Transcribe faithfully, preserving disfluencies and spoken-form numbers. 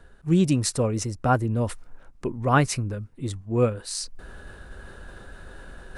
Reading stories is bad enough, but writing them is worse.